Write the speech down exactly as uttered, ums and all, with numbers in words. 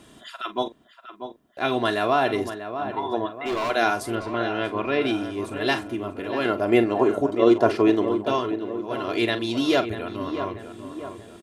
Yo tampoco, yo tampoco. Hago malabares. Tampoco, como te digo, ahora hace una semana no voy a correr y es una lástima, pero bueno, también hoy, justo hoy está lloviendo un montón. Bueno, era mi día, pero no, no.